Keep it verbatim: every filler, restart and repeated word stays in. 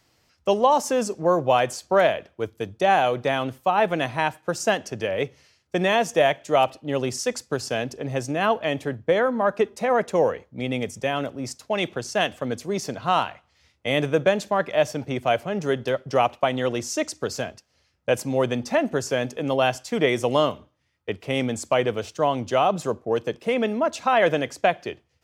The losses were widespread, with the Dow down five point five percent today. The Nasdaq dropped nearly six percent and has now entered bear market territory, meaning it's down at least twenty percent from its recent high. And the benchmark S and P five hundred d- dropped by nearly six percent. That's more than ten percent in the last two days alone. It came in spite of a strong jobs report that came in much higher than expected.